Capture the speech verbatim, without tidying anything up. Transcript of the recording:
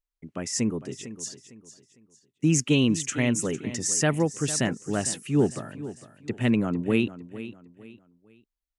by single digits. These gains translate into several percent less fuel burn, depending on weight,